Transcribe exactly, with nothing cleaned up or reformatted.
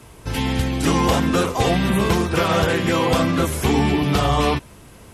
Doan beromdraai jou hande voel na